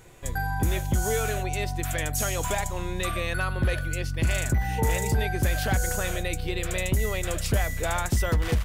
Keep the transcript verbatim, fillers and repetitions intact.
And if you real, then we instant fam. Turn your back on the nigga and I'ma make you instant ham. And these niggas ain't trapping, claiming they get it, man. You ain't no trap guy, serving it.